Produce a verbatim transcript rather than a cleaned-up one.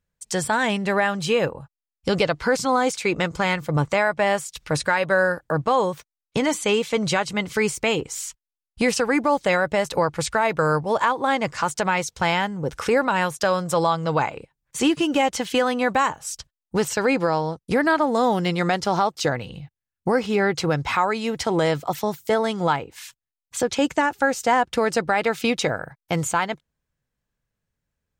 designed around you. You'll get a personalized treatment plan from a therapist, prescriber, or both in a safe and judgment-free space. Your Cerebral therapist or prescriber will outline a customized plan with clear milestones along the way, so you can get to feeling your best. With Cerebral, you're not alone in your mental health journey. We're here to empower you to live a fulfilling life. So take that first step towards a brighter future and sign up